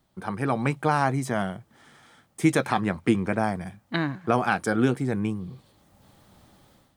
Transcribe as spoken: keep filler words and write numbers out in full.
ทำให้เราไม่กล้าที่จะที่จะทำอย่างปิงก็ได้นะเราอาจจะเลือกที่จะนิ่ง